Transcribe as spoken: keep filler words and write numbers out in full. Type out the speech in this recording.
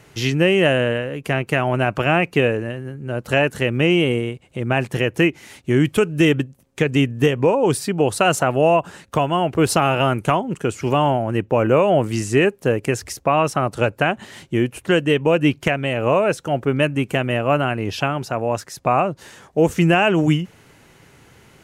Imaginez euh, quand, quand on apprend que notre être aimé est, est maltraité. Il y a eu toutes des, que des débats aussi pour ça, à savoir comment on peut s'en rendre compte, que souvent on n'est pas là, on visite, euh, qu'est-ce qui se passe entre-temps. Il y a eu tout le débat des caméras. Est-ce qu'on peut mettre des caméras dans les chambres, savoir ce qui se passe? Au final, oui.